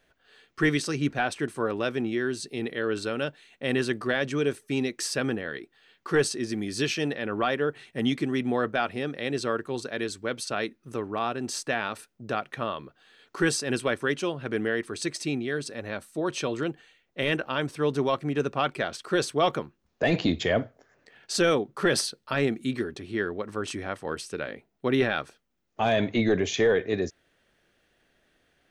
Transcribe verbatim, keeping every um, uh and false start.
Previously, he pastored for eleven years in Arizona and is a graduate of Phoenix Seminary. Chris is a musician and a writer, and you can read more about him and his articles at his website, the rod and staff dot com. Chris and his wife Rachel have been married for sixteen years and have four children, and I'm thrilled to welcome you to the podcast. Chris, welcome. Thank you, Jim. So, Chris, I am eager to hear what verse you have for us today. What do you have? I am eager to share it. It is